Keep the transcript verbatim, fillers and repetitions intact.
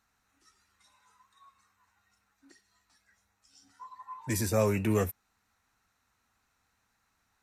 This is how we do it.